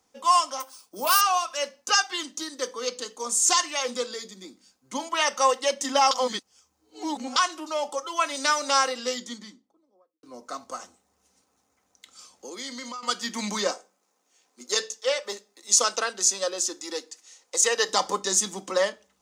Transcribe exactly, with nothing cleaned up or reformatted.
gonga wawo be tabintinde ko yete konsaria inde leydi ndin Dumbuya kaw jetti laamu mi anduno ko dum woni nawnare leydi ndin no campagne o wi mi Mamadi Doumbouya mi jetti e ils sont en train de signaler ce direct essayez de tapoter s'il vous plaît